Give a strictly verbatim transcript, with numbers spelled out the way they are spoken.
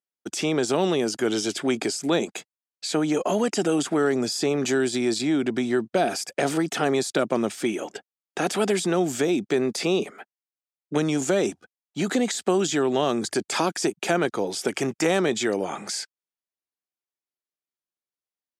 The team is only as good as its weakest link, so you owe it to those wearing the same jersey as you to be your best every time you step on the field. That's why there's no vape in team. When you vape, you can expose your lungs to toxic chemicals that can damage your lungs.